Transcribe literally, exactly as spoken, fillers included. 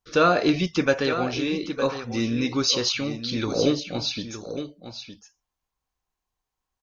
Résultat, évite les batailles rangées, offre des négociations qu'il rompt ensuite.